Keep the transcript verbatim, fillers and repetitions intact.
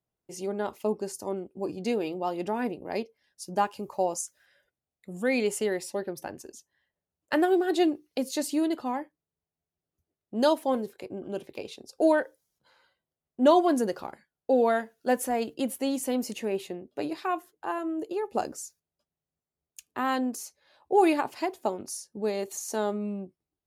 you're not focused on what you're doing while you're driving, right? So that can cause really serious circumstances. And now imagine it's just you in the car, no phone notifications, or no one's in the car. Or let's say it's the same situation, but you have um, earplugs, and or you have headphones with some